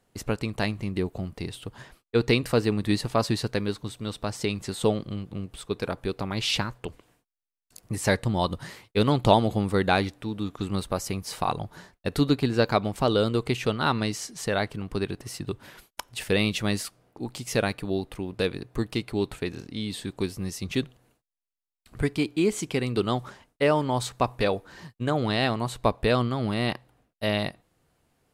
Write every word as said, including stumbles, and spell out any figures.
Isso pra tentar entender o contexto. Eu tento fazer muito isso, eu faço isso até mesmo com os meus pacientes. Eu sou um, um psicoterapeuta mais chato, de certo modo. Eu não tomo como verdade tudo que os meus pacientes falam. É tudo que eles acabam falando, eu questiono, ah, mas será que não poderia ter sido diferente? Mas o que será que o outro deve... Por que que o outro fez isso e coisas nesse sentido? Porque esse, querendo ou não, é o nosso papel. Não é, o nosso papel não é, é